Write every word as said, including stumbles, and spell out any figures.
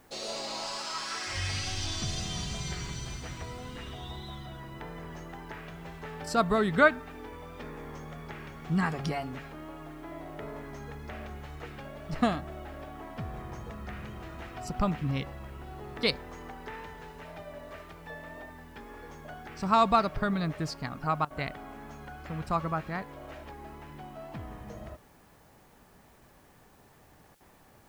What's up, bro? You good? Not again. It's a pumpkin head. Okay. So how about a permanent discount? How about that? Can we talk about that?